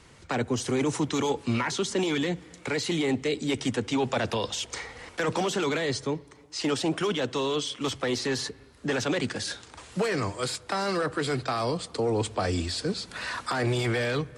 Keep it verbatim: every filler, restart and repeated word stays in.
para construir un futuro más sostenible, resiliente y equitativo para todos. Pero ¿cómo se logra esto si no se incluye a todos los países de las Américas? Bueno, están representados todos los países a nivel